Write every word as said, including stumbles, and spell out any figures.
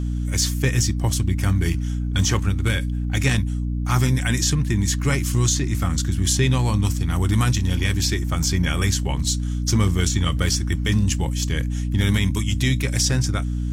as fit as he possibly can be and chopping at the bit. Again, having, and it's something, it's great for us City fans because we've seen All or Nothing. I would imagine nearly every City fan's seen it at least once. Some of us, you know, basically binge watched it, you know what I mean? But you do get a sense of that